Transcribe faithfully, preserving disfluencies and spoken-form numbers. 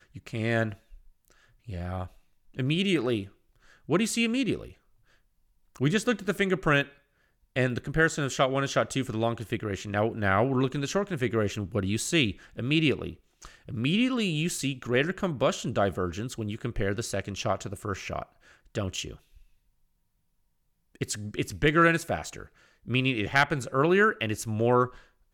You can. Yeah. Immediately. What do you see immediately? We just looked at the fingerprint and the comparison of shot one and shot two for the long configuration. Now, now we're looking at the short configuration. What do you see immediately? Immediately, you see greater combustion divergence when you compare the second shot to the first shot, don't you? It's it's bigger and it's faster, meaning it happens earlier and it's more